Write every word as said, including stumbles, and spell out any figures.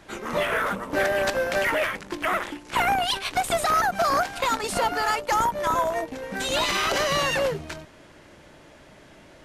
Hurry! This is awful! Tell me something I don't know! Yeah!